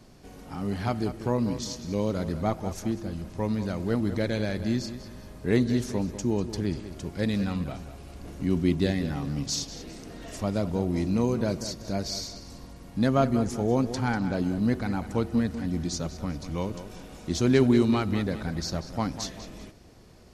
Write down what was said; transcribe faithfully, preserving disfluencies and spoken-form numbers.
And we have the promise, Lord, at the back of it, and you promise that when we gather like this, ranges from two or three to any number, you'll be there in our midst. Father God, we know that that's never been for one time that you make an appointment and you disappoint, Lord. It's only we human beings that can disappoint.